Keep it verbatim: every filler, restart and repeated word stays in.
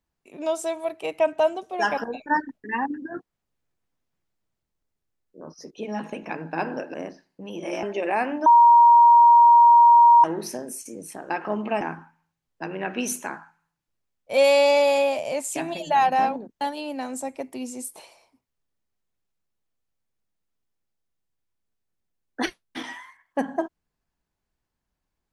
No sé por qué cantando, pero La cantando. compra llorando. No sé quién la hace cantando, a ver, ni idea. Llorando, la usan sin saber. La compra, dame una pista. Eh, es ¿Qué hacen similar a una cantando? adivinanza que tú hiciste.